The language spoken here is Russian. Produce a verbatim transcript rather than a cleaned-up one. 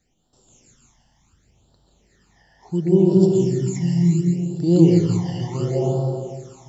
художественный фильм белая гора.